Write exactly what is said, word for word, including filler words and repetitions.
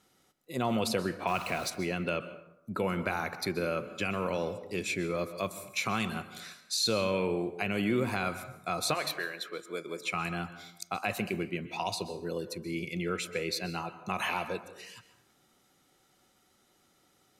in almost every podcast, we end up going back to the general issue of, of China. So I know you have uh, some experience with, with, with China. Uh, I think it would be impossible really to be in your space and not, not have it.